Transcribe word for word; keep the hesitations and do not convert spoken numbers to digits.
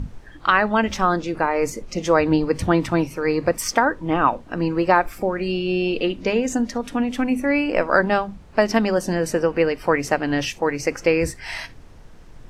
I want to challenge you guys to join me with twenty twenty-three, but start now. I mean, we got forty-eight days until twenty twenty-three, or no, by the time you listen to this, it'll be like forty-seven-ish, forty-six days.